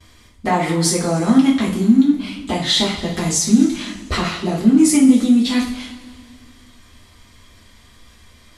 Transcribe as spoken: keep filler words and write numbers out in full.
در روزگاران قدیم در شهر قزوین پهلوانی زندگی میکرد